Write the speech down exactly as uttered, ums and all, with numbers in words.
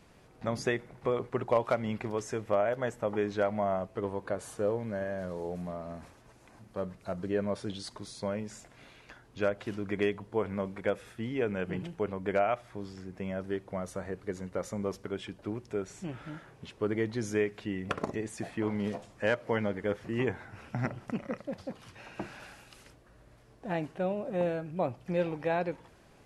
Não sei por, por qual caminho que você vai, mas talvez já uma provocação, né, ou uma para abrir as nossas discussões, já que do grego pornografia, né, vem uhum. de pornografos e tem a ver com essa representação das prostitutas. Uhum. A gente poderia dizer que esse filme é pornografia? ah, então, é, bom, em primeiro lugar, eu